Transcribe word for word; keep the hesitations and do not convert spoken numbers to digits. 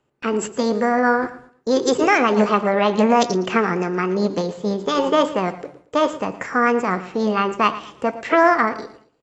unstable lor. It, it's not like you have a regular income on a monthly basis. That's, that's, the, that's the cons of freelance. But the pro of